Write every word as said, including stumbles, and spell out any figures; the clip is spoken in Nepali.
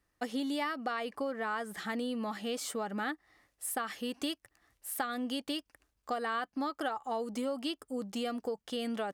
अहिल्या बाईको राजधानी महेश्वरमा साहित्यिक, साङ्गीतिक, कलात्मक र औद्योगिक उद्यमको केन्द्र